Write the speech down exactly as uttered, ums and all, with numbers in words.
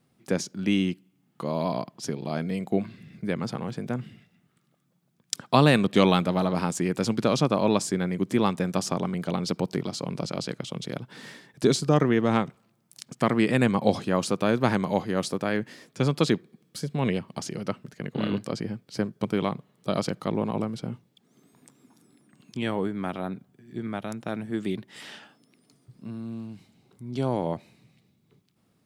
pitäisi liikaa sillain niinku, miten mä sanoisin tämän, alennut jollain tavalla vähän siihen, että sun pitää osata olla siinä niinku tilanteen tasalla, minkälainen se potilas on tai se asiakas on siellä. Että jos se tarvii vähän, tarvii enemmän ohjausta tai vähemmän ohjausta tai tässä on tosi siis monia asioita, mitkä niinku mm. vaikuttaa siihen sen potilaan tai asiakkaan luona olemiseen. Joo, ymmärrän, ymmärrän tämän hyvin. Mm, joo.